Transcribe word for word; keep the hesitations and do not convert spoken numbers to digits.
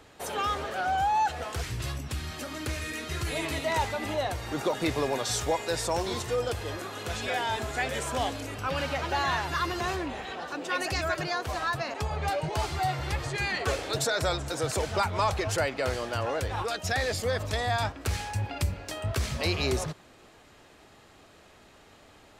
Come here. We've got people who want to swap their songs. Are you still looking? Yeah, I'm trying to swap. I want to get I'm that. Alone. I'm alone. I'm trying to get somebody else to have it. Looks like there's a, there's a sort of black market trade going on now already. We've got Taylor Swift here. He is